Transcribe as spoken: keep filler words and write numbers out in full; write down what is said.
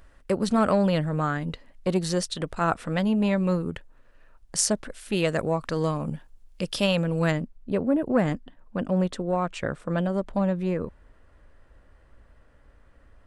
It was not only in her mind. It existed apart from any mere mood, a separate fear that walked alone. It came and went, yet when it went, went only to watch her from another point of view.